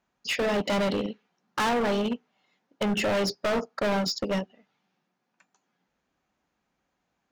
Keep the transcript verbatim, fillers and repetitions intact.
true identity. Ali enjoys both girls together.